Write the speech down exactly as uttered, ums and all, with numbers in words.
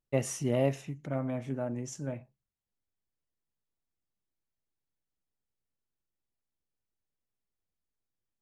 S F pra me ajudar nisso, velho.